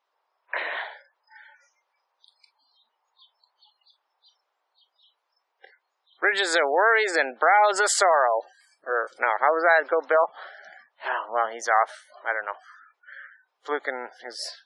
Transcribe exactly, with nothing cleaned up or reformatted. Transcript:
Bridges of worries and brows of sorrow. Or, no, how was that go, Bill? Oh, well, he's off. I don't know. Fluking his